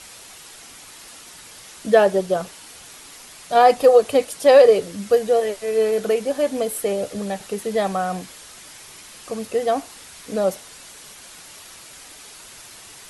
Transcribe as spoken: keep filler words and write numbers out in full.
Ya, ya, ya. Ay, qué, bu- qué chévere. Pues yo de Radiohead me sé una que se llama, ¿cómo es que se llama? No,